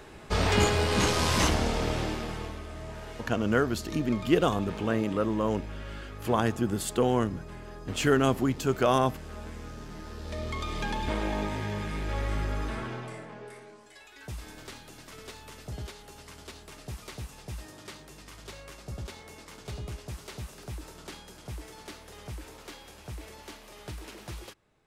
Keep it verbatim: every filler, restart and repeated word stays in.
Kind of nervous to even get on the plane, let alone fly through the storm. And sure enough, we took off.